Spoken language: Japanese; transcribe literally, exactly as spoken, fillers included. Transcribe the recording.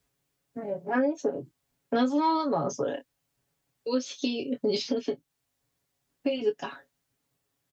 え、何それ。謎のナンバーそれ。公式クイズか。